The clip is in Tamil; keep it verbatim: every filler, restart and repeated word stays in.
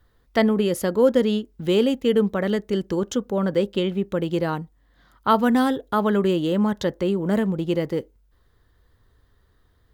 தன்னுடைய சகோதரி வேலை தேடும் படலத்தில் தோற்றுப் போனதைக் கேள்விப்படுகிறான். அவனால் அவளுடைய ஏமாற்றத்தை உணர முடிகிறது.